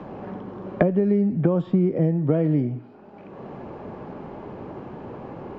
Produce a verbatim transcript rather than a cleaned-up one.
Adeline, Dossie, and Briley.